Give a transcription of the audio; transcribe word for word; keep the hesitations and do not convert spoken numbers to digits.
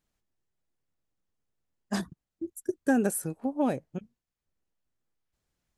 あ、作ったんだ、すごい。